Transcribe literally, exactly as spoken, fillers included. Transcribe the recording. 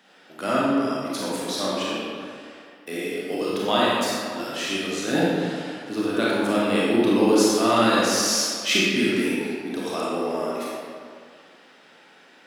גם הביצוע המפורסם של רוברט ווייט לשיר הזה, וזאת הייתה כמובן רות דולורס רייס, שיפ בילדינג, מתוך האלבום